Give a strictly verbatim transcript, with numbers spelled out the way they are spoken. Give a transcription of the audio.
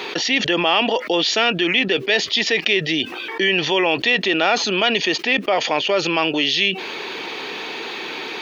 de membres au sein de l'U D P S Tshisekedi. Une volonté tenace manifestée par Françoise Mangouji.